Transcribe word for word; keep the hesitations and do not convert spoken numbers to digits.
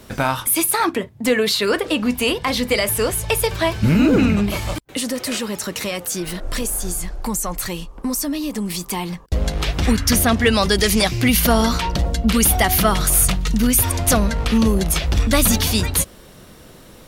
Par... C'est simple, de l'eau chaude, égouttez, ajoutez la sauce et c'est prêt. Mmh. Je dois toujours être créative, précise, concentrée. Mon sommeil est donc vital. Ou tout simplement de devenir plus fort. Booste ta force. Booste ton mood. Basic Fit.